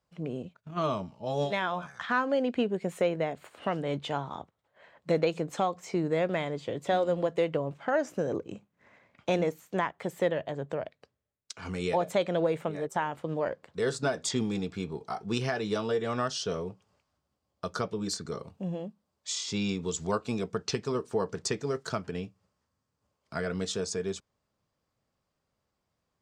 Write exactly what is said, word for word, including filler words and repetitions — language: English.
me. Come on. Now, how many people can say that from their job? That they can talk to their manager, tell them what they're doing personally, and it's not considered as a threat. I mean, yeah. Or taken away from yeah. the time from work. There's not too many people. We had a young lady on our show a couple of weeks ago. Mm-hmm. She was working a particular for a particular company. I got to make sure I say this.